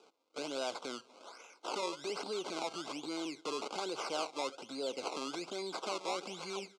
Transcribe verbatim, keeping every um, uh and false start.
Interesting. So basically it's an R P G game, but it's kind of set up like to be like a Stranger Things type R P G.